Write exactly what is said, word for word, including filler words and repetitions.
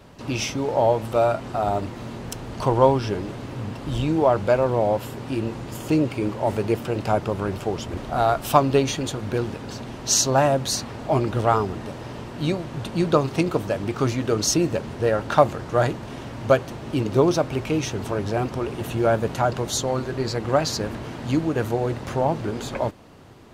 issue of uh, um, corrosion, you are better off in thinking of a different type of reinforcement. Uh, foundations of buildings, slabs on ground. You, you don't think of them because you don't see them. They are covered, right? But in those applications, for example, if you have a type of soil that is aggressive, you would avoid problems of